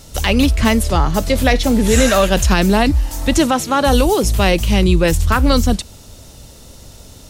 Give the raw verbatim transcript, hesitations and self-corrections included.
eigentlich keins war. Habt ihr vielleicht schon gesehen in eurer Timeline? Bitte, was war da los bei Kanye West? Fragen wir uns natürlich.